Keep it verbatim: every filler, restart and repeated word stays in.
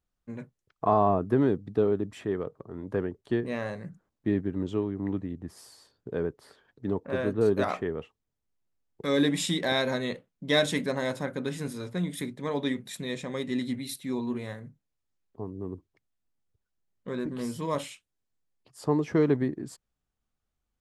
Aa, değil mi? Bir de öyle bir şey var. Hani demek ki Yani birbirimize uyumlu değiliz. Evet. Bir noktada da evet öyle bir ya, şey var. öyle bir şey eğer hani gerçekten hayat arkadaşınsa zaten yüksek ihtimal o da yurt dışında yaşamayı deli gibi istiyor olur yani. Anladım. Öyle bir Peki mevzu var. sana şöyle bir